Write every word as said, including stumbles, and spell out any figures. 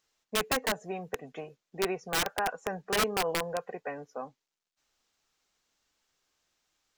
Mi petas vin pri ĝi, diris Marta sen plej mallonga pripenso.